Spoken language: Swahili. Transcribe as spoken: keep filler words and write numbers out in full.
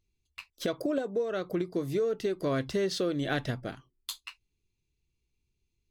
Chakula bora kuliko vyote kwa Wateso ni atapa.